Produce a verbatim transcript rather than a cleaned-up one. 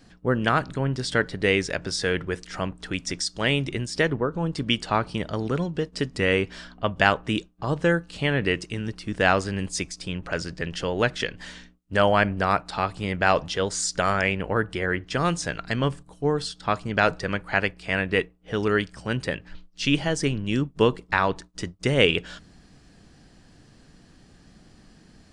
We're not going to start today's episode with Trump Tweets Explained. Instead, we're going to be talking a little bit today about the other candidate in the two thousand sixteen presidential election. No, I'm not talking about Jill Stein or Gary Johnson. I'm of course talking about Democratic candidate Hillary Clinton. She has a new book out today.